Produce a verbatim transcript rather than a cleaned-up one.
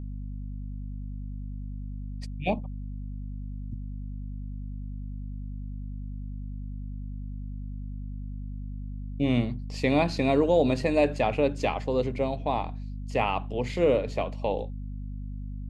Siap.嗯，行啊，行啊。如果我们现在假设甲说的是真话，甲不是小偷，